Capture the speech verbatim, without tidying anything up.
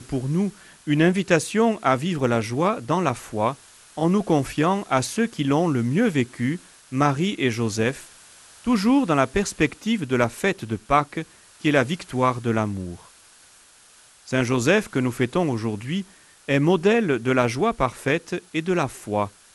pour nous une invitation à vivre la joie dans la foi en nous confiant à ceux qui l'ont le mieux vécu, Marie et Joseph, toujours dans la perspective de la fête de Pâques qui est la victoire de l'amour. Saint Joseph que nous fêtons aujourd'hui est modèle de la joie parfaite et de la foi,